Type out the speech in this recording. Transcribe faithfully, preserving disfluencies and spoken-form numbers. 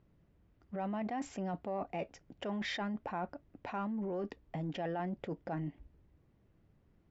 Ramada Singapore at Zhongshan Park, Palm Road and Jalan Tukang.